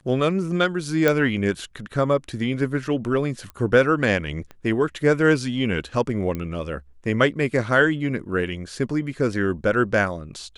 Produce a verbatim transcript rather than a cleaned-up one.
While none of the members of the other units could come up to the individual brilliance of Corbett or Manning, they worked together as a unit, helping one another. They might make a higher unit rating simply because they were better balanced.